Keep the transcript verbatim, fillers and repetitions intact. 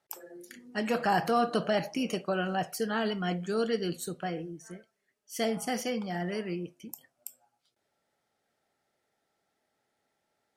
Ha giocato otto partite con la nazionale maggiore del suo paese, senza segnare reti.